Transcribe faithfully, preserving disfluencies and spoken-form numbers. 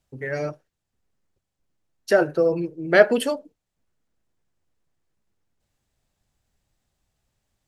गया। चल तो मैं पूछूं।